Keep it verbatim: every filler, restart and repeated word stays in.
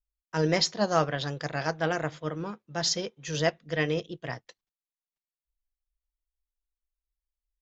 El mestre d'obres encarregat de la reforma va ser Josep Graner i Prat.